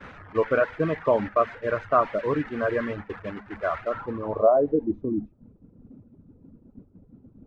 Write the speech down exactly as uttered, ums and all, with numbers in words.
L'operazione Compass era stata originariamente pianificata come un raid di soli